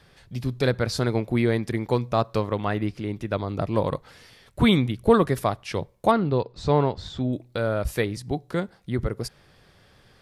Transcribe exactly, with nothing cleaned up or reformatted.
di tutte le persone con cui io entro in contatto avrò mai dei clienti da mandar loro. Quindi quello che faccio quando sono su uh, Facebook, io per questo